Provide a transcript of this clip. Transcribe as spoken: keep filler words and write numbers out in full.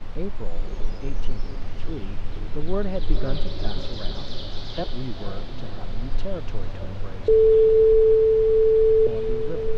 April eighteen fifty-three, the word had begun to pass around that we were to have new territory to embrace.